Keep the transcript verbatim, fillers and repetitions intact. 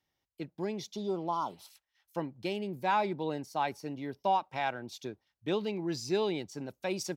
it brings to your life, from gaining valuable insights into your thought patterns to building resilience in the face of